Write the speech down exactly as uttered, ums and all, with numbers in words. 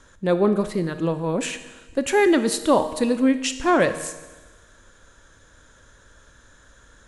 No one got in at La Roche. The train never stopped till it reached Paris.